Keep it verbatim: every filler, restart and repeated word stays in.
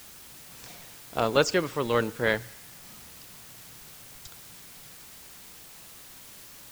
Uh, let's go before the Lord in prayer.